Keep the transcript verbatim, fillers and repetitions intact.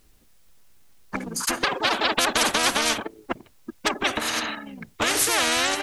Pois é,